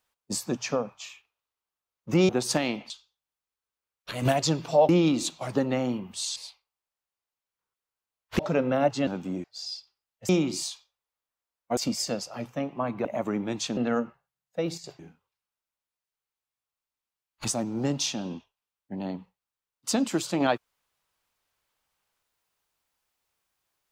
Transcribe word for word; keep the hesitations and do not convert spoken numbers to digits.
is the church. The, the saints. I imagine Paul, these are the names. Paul could imagine of you. These are, he says, I thank my God every mention their face to you. Because I mention your name. It's interesting, I